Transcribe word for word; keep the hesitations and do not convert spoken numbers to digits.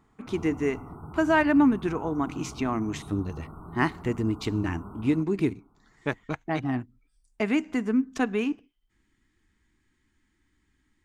ki dedi, pazarlama müdürü olmak istiyormuşsun dedi. Heh dedim içimden, gün bugün. Evet dedim tabii.